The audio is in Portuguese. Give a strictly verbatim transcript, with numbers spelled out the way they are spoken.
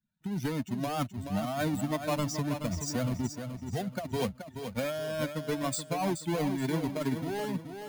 Gente, o Matos, mais uma para sanitar, Serra do Roncador. É, também no asfalto, é o Mireu do Caribou.